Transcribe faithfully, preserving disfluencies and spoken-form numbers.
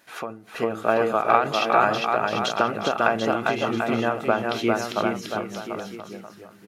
Von Pereira Arnstein entstammte eine jüdische Wiener Bankiersfamilie.